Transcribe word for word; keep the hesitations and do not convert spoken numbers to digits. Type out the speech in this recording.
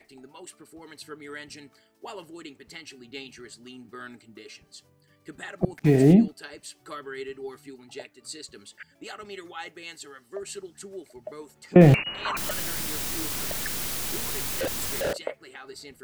the most performance from your engine while avoiding potentially dangerous lean burn conditions. Compatible okay. with fuel types, carbureted or fuel-injected systems, the Autometer widebands are a versatile tool for both tuning okay. and monitoring your fuel. We want to demonstrate exactly how this information